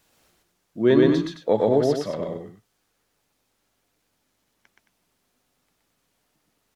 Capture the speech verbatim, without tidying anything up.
wind or horse song.